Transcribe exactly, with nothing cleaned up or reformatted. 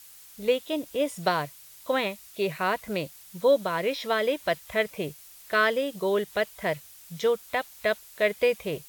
लेकिन इस बार, क्वैं के हाथ में, वो बारिश वाले पत्थर थे, काले गोल पत्थर, जो टप टप करते थे।